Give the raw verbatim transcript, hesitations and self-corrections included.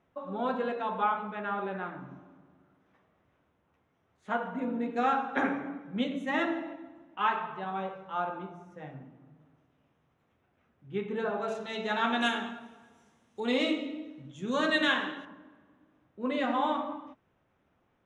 moj leka bang benaw lenang Sadhi munika mid sen aj jawai ar mid sen gidra awasne janamena uni juanena uni ho